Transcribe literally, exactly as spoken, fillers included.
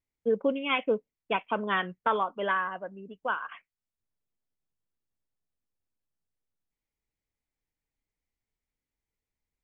คือพูดง่ายๆคืออยากทำงานตลอดเวลาแบบนี้ดีกว่า